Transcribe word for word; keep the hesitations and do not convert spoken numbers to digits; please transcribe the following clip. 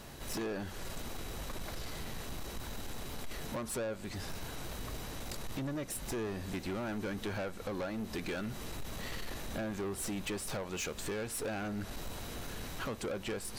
uh, once I've in the next uh, video I'm going to have aligned the gun, and we'll see just how the shot fares and how to adjust